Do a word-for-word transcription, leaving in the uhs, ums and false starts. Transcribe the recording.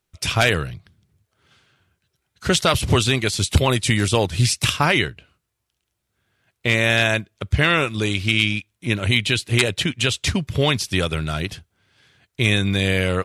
tiring. Kristaps Porzingis is twenty-two years old. He's tired. And apparently he, you know, he just he had two just two points the other night in their